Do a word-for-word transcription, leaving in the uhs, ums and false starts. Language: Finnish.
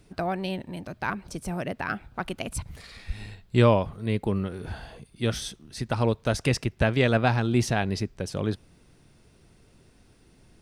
tuon, niin, niin tota, sitten se hoidetaan lakiteitse. Joo, niin kun, jos sitä haluttaisiin keskittää vielä vähän lisää, niin sitten se olisi